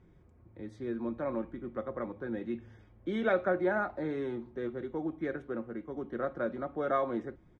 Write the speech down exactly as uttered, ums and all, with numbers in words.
eh, si desmontan o no el pico y placa para motos de Medellín. Y la alcaldía eh, de Federico Gutiérrez, bueno, Federico Gutiérrez a través de un apoderado me dice